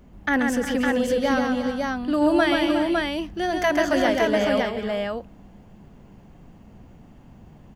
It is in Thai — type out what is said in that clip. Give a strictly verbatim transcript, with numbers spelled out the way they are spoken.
อ่านหนังสือพิมพ์วันนี้หรือยังรู้ไหมรู้ไหมเรื่องการไปเขาใหญ่ไปแล้ว